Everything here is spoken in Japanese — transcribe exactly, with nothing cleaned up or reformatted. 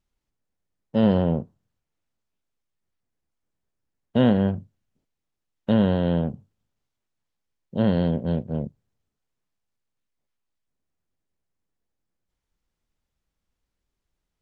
うんうん。うんうん。うんうん。うんうんうんうん。